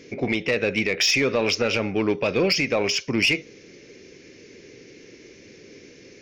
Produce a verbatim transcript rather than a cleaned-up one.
Un comitè de direcció dels desenvolupadors i dels projectes